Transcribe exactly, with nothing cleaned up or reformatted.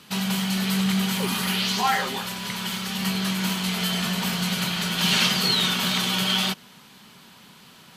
Fireworks.